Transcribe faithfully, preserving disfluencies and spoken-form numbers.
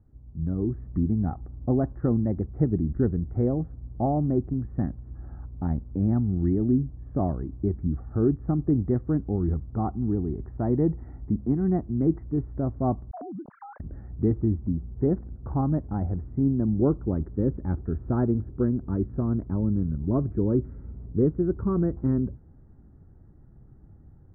No speeding up. Electronegativity-driven tales, all making sense. I am really sorry if you've heard something different or you have gotten really excited. The internet makes this stuff up. This is the fifth comet I have seen them work like this after Siding Spring, Ison, Elenin, and Lovejoy. This is a comet, and